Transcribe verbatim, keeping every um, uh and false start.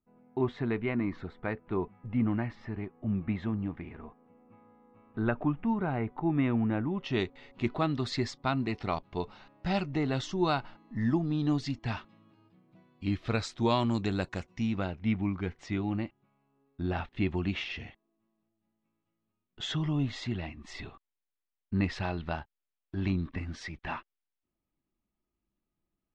o se le viene il sospetto di non essere un bisogno vero. La cultura è come una luce che quando si espande troppo perde la sua luminosità. Il frastuono della cattiva divulgazione la affievolisce. Solo il silenzio ne salva l'intensità.